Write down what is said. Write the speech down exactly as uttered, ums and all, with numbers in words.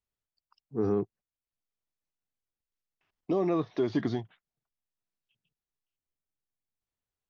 Ajá. No, nada, te decía que sí.